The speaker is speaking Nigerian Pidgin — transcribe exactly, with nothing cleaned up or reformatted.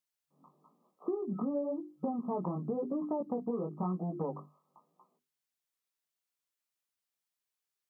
This grey pentagon dey inside purple rectangle box.